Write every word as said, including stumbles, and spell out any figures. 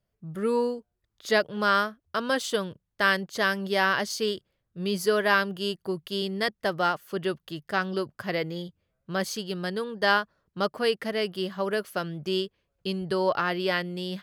Brew, Chakma ꯑꯃꯁꯨꯡ ꯇꯥꯟꯆꯥꯡꯌꯥ ꯑꯁꯤ ꯃꯤꯖꯣꯔꯥꯝꯒꯤ ꯀꯨꯀꯤ ꯅꯠꯇꯕ ꯐꯨꯔꯨꯞꯀꯤ ꯀꯥꯡꯂꯨꯞ ꯈꯔꯅꯤ, ꯃꯁꯤꯒꯤ ꯃꯅꯨꯡꯗ ꯃꯈꯣꯏ ꯈꯔꯒꯤ ꯍꯧꯔꯛꯐꯝꯗꯤ ꯏꯟꯗꯣ ꯑꯥꯔꯤꯌꯥꯟꯅꯤ꯫